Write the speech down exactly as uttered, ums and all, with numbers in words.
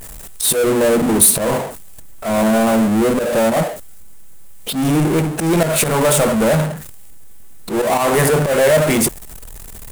चलो मैं पूछता हूँ, ये बताया कि एक तीन अक्षरों का शब्द है, तो आगे से पढ़ेगा पीछे